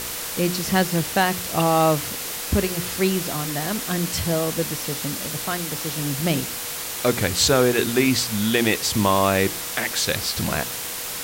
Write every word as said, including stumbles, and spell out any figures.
It just has the effect of putting a freeze on them until the decision, the final decision is made. Okay, so it at least limits my access to my